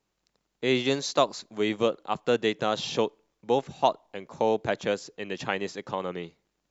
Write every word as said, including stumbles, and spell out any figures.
Asian stocks wavered after data showed both hot and cold patches in the Chinese economy